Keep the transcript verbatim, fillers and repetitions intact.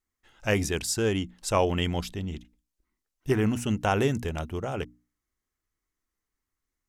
a exersării sau a unei moșteniri. Ele nu sunt talente naturale.